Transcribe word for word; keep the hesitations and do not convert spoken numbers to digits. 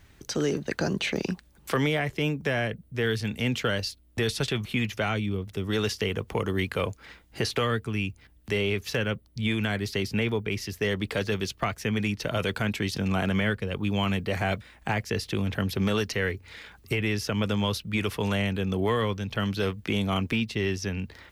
to leave the country? For me, I think that there's an interest. There's such a huge value of the real estate of Puerto Rico. Historically, they've set up United States naval bases there because of its proximity to other countries in Latin America that we wanted to have access to in terms of military. It is some of the most beautiful land in the world in terms of being on beaches and